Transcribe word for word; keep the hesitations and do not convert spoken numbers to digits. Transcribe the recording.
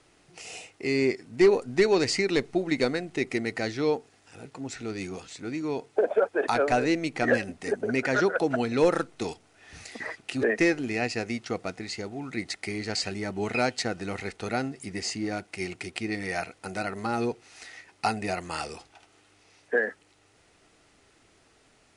Eh, debo, debo decirle públicamente que me cayó, a ver cómo se lo digo, se lo digo académicamente, me cayó como el orto que usted sí. le haya dicho a Patricia Bullrich que ella salía borracha de los restaurantes y decía que el que quiere andar armado, ande armado. Sí.